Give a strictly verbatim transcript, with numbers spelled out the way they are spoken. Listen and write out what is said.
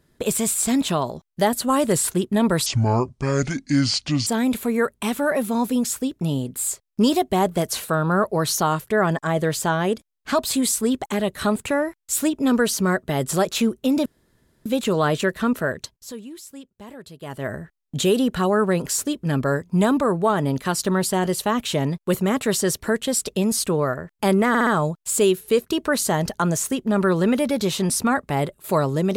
is essential. That's why the Sleep Number Smart Bed is designed for your ever-evolving sleep needs. Need a bed that's firmer or softer on either side? Helps you sleep at a comforter? Sleep Number Smart Beds let you individualize your comfort, so you sleep better together. J D Power ranks Sleep Number number one in customer satisfaction with mattresses purchased in-store. And now, save fifty percent on the Sleep Number Limited Edition Smart Bed for a limited